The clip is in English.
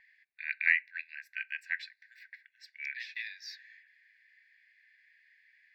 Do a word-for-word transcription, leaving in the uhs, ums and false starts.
I realized that that's actually perfect for this watch. It is.